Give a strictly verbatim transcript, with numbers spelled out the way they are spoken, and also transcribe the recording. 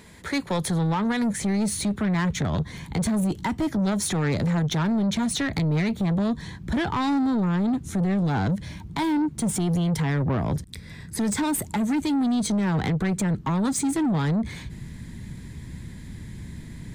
prequel to the long-running series Supernatural, and tells the epic love story of how John Winchester and Mary Campbell put it all on the line for their love and to save the entire world. So to tell us everything we need to know and break down all of season one,